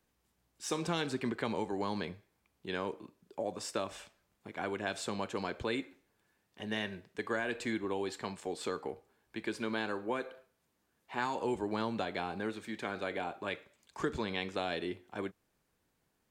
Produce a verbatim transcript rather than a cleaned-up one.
sometimes it can become overwhelming, you know, all the stuff. Like I would have so much on my plate, and then the gratitude would always come full circle, because no matter what, how overwhelmed I got, and there was a few times I got like crippling anxiety, I would